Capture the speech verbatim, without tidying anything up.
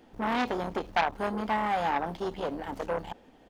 ไม่แต่ยังติดต่อเพื่อนไม่ได้อ่ะบางทีเพจอาจจะโดนแฮก